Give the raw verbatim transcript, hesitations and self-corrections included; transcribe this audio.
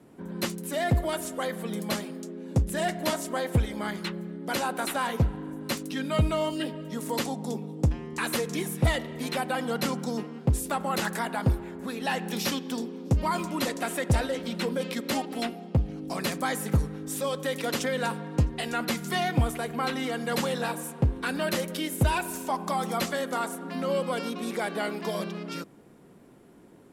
Take what's rightfully mine. Take what's rightfully mine. But that aside, you don't know me, you for cuckoo. I say this head bigger than your duku. Stubborn academy, we like to shoot too. One bullet I say chale, it go make you poo poo. On a bicycle, so take your trailer. And I'll be famous like Mali and the Whalers. I know they kiss us, fuck all your favors. Nobody bigger than God.